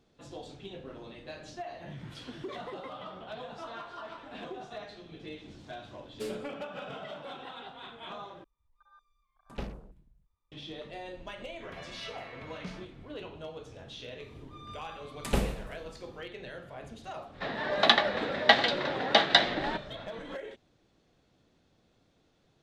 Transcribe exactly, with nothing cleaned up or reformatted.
Install some peanut brittle and ate that instead. I hope the statute, I hope the statute of limitations is passed for all this shit. um, shit. And my neighbor has a shed, and we're like, we really don't know what's in that shed. God knows what's in there, right? Let's go break in there and find some stuff.